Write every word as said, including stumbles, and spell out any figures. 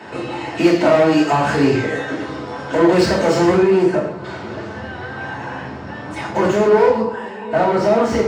ये तरावीह आखिरी है और वो इसका तस्वुर भी नहीं था। और जो लोग रमजान से